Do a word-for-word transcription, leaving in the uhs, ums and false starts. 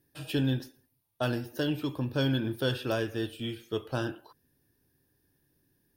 Nitrogen is an essential component in fertilizers used for plant growth.